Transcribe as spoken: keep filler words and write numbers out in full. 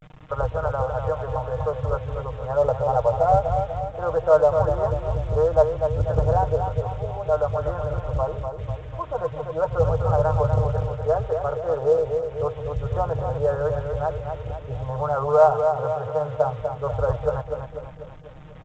En relación a la donación que concretó Chivas lo señaló la semana pasada, creo que esto habla muy bien de las instituciones grandes de nuestro fútbol, habla muy bien de nuestro país. Justo en definitiva esto demuestra una gran conciencia social de parte de dos instituciones en el día de hoy nacional, que sin ninguna duda representan dos tradiciones.